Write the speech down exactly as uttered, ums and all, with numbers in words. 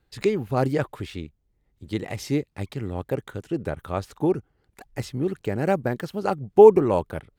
سُہ گٔیۍ واریاہ خوشی ییٚلہ اسہ اکہ لاکرٕ خٲطرٕ درخاست کوٚر تہٕ اسہ میوٗل کینرا بیٚنٛکس منٛز اکھ بوٚڑ لاکر۔